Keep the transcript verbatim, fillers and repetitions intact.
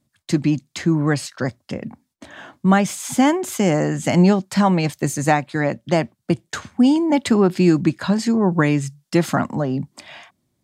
to be too restricted. My sense is, and you'll tell me if this is accurate, that between the two of you, because you were raised differently,